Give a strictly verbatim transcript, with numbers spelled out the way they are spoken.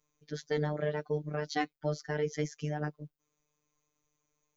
dituzten aurrerako urratsak pozgarri zaizkidalako.